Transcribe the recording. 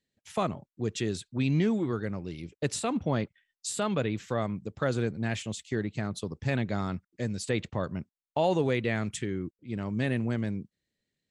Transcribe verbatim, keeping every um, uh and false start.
funnel, which is we knew we were going to leave. At some point, somebody from the president, the National Security Council, the Pentagon, and the State Department, all the way down to, you know, men and women